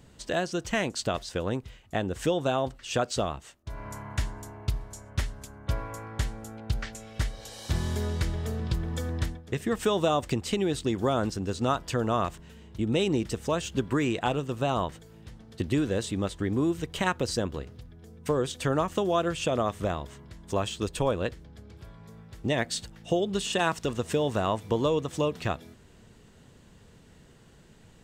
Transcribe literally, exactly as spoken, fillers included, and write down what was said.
as the tank stops filling and the fill valve shuts off. If your fill valve continuously runs and does not turn off, you may need to flush debris out of the valve. To do this, you must remove the cap assembly. First, turn off the water shutoff valve. Flush the toilet. Next, hold the shaft of the fill valve below the float cup.